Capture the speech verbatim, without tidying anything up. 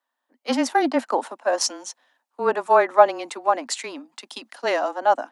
It is very difficult for persons who would avoid running into one extreme to keep clear of another.